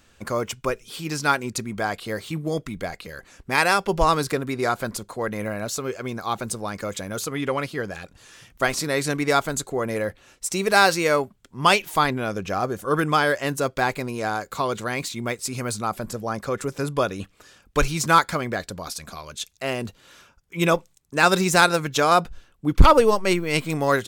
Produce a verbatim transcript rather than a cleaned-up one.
coach, but he does not need to be back here. He won't be back here. Matt Applebaum is going to be the offensive coordinator. I know some, I mean, the offensive line coach. I know some of you don't want to hear that. Frank Cignetti is going to be the offensive coordinator. Steve Addazio might find another job. If Urban Meyer ends up back in the uh, college ranks, you might see him as an offensive line coach with his buddy, but he's not coming back to Boston College. And, you know, now that he's out of a job, we probably won't be making more